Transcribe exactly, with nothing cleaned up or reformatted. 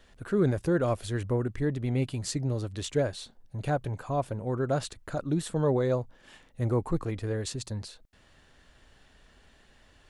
The crew in the third officer's boat appeared to be making signals of distress, and Captain Coffin ordered us to cut loose from our whale and go quickly to their assistance.